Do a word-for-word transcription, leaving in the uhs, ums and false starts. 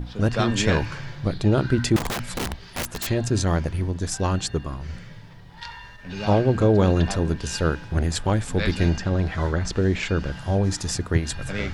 Let him choke, but do not be too hopeful, as the chances are that he will dislodge the bone. All will go well until the dessert, when his wife will begin telling how raspberry sherbet always disagrees with her.